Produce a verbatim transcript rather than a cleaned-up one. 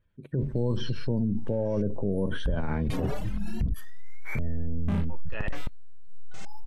Che forse sono un po' le corse anche. Eh... Ok.